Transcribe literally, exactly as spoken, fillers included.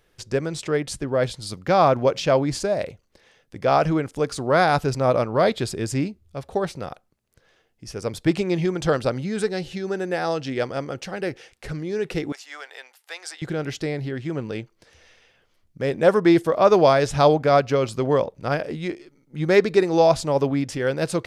This demonstrates the righteousness of God. What shall we say? The God who inflicts wrath is not unrighteous, is he? Of course not. He says, I'm speaking in human terms. I'm using a human analogy. I'm, I'm, I'm trying to communicate with you in, in things that you can understand here humanly. May it never be, for otherwise, how will God judge the world? Now, you, you may be getting lost in all the weeds here, and that's okay.